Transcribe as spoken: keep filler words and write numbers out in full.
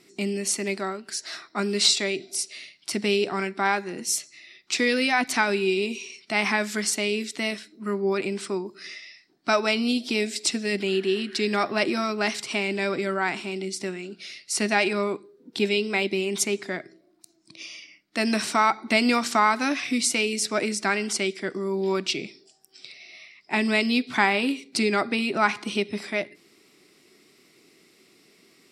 in the synagogues, on the streets, to be honoured by others. Truly I tell you, they have received their reward in full. But when you give to the needy, do not let your left hand know what your right hand is doing, so that your giving may be in secret. Then the fa- then your Father who sees what is done in secret will reward you. And when you pray, do not be like the hypocrite